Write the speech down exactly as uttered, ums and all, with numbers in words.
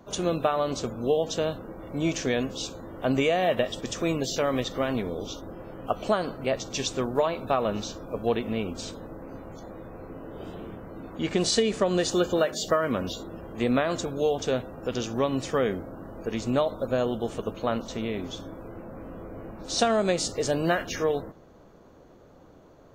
Optimum balance of water, nutrients and the air that's between the Ceramis granules, a plant gets just the right balance of what it needs. You can see from this little experiment the amount of water that has run through that is not available for the plant to use. Ceramis is a natural